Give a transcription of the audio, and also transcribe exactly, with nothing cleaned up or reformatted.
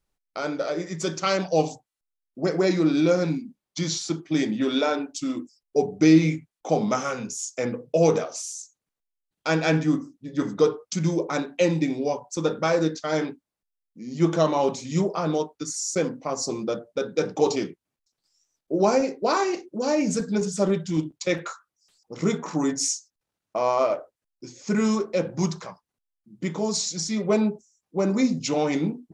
And it's a time of where, where you learn discipline, you learn to obey commands and orders. And, and you, you've got to do an ending work so that by the time you come out, you are not the same person that, that, that got in. Why, why, why is it necessary to take recruits uh, through a boot camp? Because you see, when, when we join,